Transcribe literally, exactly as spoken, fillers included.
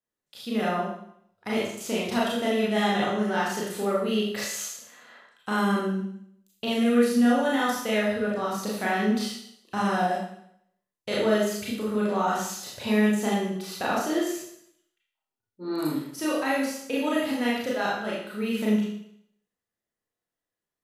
you know, I didn't stay in touch with any of them. It only lasted four weeks. Um, and there was no one else there who had lost a friend. Uh, it was people who had lost parents and spouses. Mm. So I was able to connect about like grief and